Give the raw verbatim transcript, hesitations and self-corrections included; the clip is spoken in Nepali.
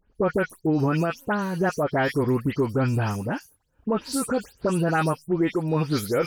पटक ओभनमा ताजा पकाएको रोटीको गन्ध आउँदा म सुखद सम्झनामा पुगेको महसुस गर्छु।